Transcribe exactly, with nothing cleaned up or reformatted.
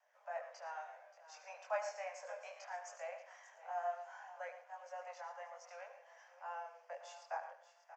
but um, she can eat twice a day instead of eight times a day, um, like Mademoiselle Desjardins was doing, um, but she's back.